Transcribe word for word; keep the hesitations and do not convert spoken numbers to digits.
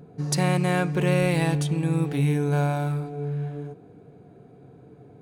tenebrae et nubila.